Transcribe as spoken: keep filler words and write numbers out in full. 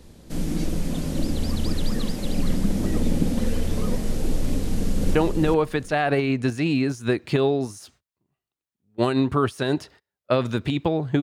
Don't know if it's had a disease that kills one percent of the people who